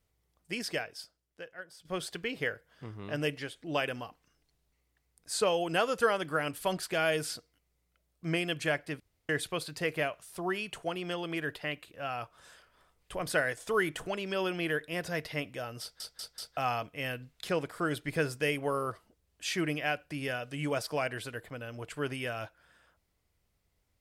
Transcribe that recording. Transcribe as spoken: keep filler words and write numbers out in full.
these guys that aren't supposed to be here. Mm-hmm. And they just light them up. So now that they're on the ground, Funk's guys' main objective, they're supposed to take out three twenty millimeter tank, uh, tw- I'm sorry, three twenty millimeter anti-tank guns um, and kill the crews because they were shooting at the uh, the U S gliders that are coming in, which were the uh,